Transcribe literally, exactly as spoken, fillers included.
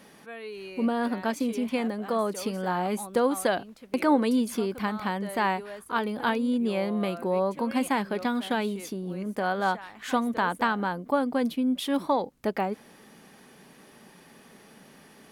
我们很高兴今天能够请来 Stosur 跟我们一起谈谈在二零二一年美国公开赛和张帅一起赢得了双打大满贯冠军之后的感